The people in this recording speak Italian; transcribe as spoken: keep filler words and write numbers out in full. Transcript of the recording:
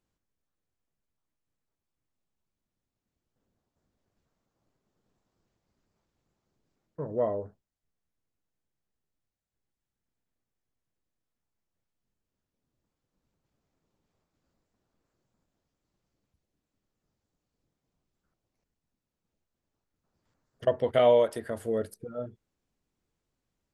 Oh, wow. Troppo caotica forse. Eh.